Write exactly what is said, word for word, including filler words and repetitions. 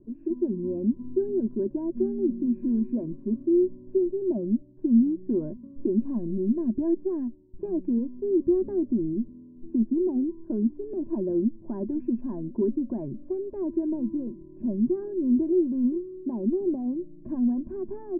十九年，拥有国家专利技术软磁吸、静音门、静音锁，全场明码标价，价格一标到底。喜提门同新美凯龙华东市场国际馆三大专卖店诚邀您的莅临，买木门，看完踏踏